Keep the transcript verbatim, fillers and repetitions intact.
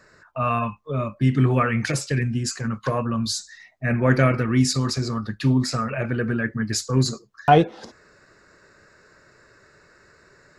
uh, uh, people who are interested in these kind of problems, and what are the resources or the tools are available at my disposal. I